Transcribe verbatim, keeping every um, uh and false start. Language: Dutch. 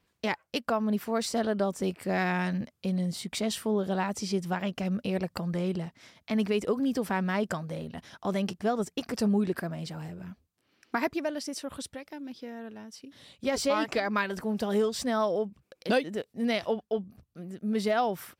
Ja, ik kan me niet voorstellen dat ik uh, in een succesvolle relatie zit waar ik hem eerlijk kan delen. En ik weet ook niet of hij mij kan delen. Al denk ik wel dat ik het er moeilijker mee zou hebben. Maar heb je wel eens dit soort gesprekken met je relatie? Jazeker, maar dat komt al heel snel op, nee. De, nee, op, op mezelf.